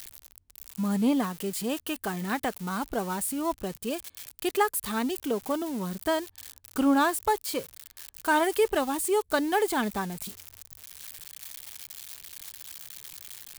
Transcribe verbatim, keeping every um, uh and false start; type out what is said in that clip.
મને લાગે છે કે કર્ણાટકમાં પ્રવાસીઓ પ્રત્યે કેટલાક સ્થાનિક લોકોનું વર્તન ઘૃણાસ્પદ છે કારણ કે પ્રવાસીઓ કન્નડ જાણતા નથી.